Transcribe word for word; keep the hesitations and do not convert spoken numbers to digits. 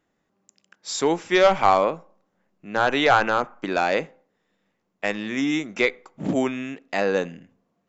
Sophia Hull Naraina Pillai and Lee Geck Hoon Ellen